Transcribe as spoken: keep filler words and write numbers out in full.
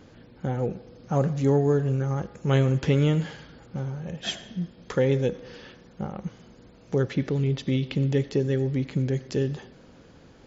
uh, out of your word and not my own opinion. Uh, I just pray that um, where people need to be convicted, they will be convicted.